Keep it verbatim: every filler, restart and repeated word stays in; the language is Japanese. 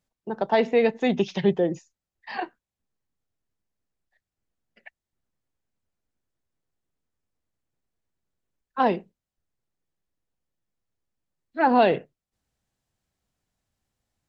なんか体勢がついてきたみたいです。はい。はいはい。